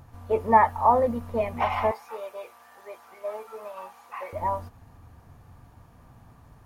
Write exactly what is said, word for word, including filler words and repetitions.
It not only became associated with laziness but also